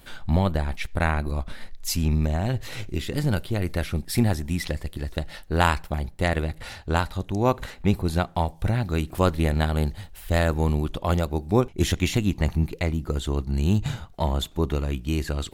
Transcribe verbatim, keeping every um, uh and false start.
Madács Prága címmel, és ezen a kiállításon színházi díszletek, illetve látványtervek láthatóak, méghozzá a prágai Quadriennálén felvonult anyagokból, és aki segít nekünk eligazodni, az Bodolai Géza, az